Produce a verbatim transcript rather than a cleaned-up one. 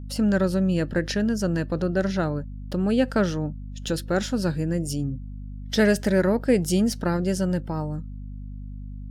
зовсім не розуміє причини занепаду держави, тому я кажу, що спершу загине Дзінь. Через три роки Дзінь справді занепала.